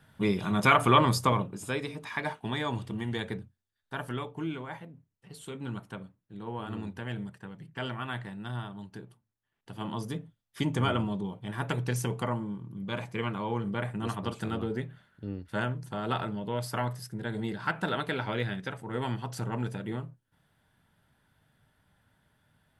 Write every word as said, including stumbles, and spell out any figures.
ايه، انا تعرف اللي هو انا مستغرب ازاي دي حته حاجه حكوميه ومهتمين بيها كده. تعرف اللي هو كل واحد تحسه ابن المكتبه، اللي هو انا مم. منتمي للمكتبه، بيتكلم عنها كانها منطقته. انت فاهم قصدي؟ في انتماء مم. للموضوع يعني. حتى كنت لسه بتكرم امبارح تقريبا او اول امبارح ان انا بسم الله ما حضرت شاء الندوه الله. دي. مم. فاهم؟ فلا الموضوع الصراحه مكتبه اسكندريه جميله، حتى الاماكن اللي حواليها يعني. تعرف قريبه من محطه الرمل تقريبا.